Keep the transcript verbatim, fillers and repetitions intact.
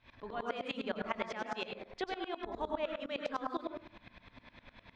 不过最近有他的消息，这位利物浦后卫因为超速